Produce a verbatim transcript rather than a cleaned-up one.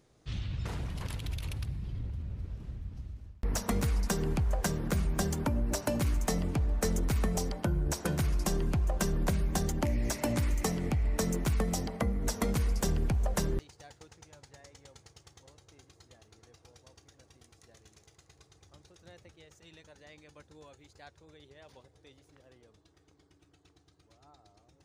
सोच रहे थे कि ऐसे ही लेकर जाएंगे, बट वो अभी स्टार्ट हो गई है, अब बहुत तेज़ी से जा रही है अब। वाह।